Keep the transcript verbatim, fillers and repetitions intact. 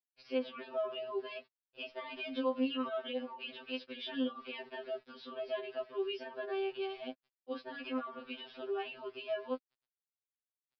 स्ट्रेचमेंट मामले हो गए। इस तरह के जो भी मामले होंगे जो कि स्पेशल लॉ के अंतर्गत सुने जाने का प्रोविजन बनाया गया है, उस तरह के मामलों की जो सुनवाई होती है वो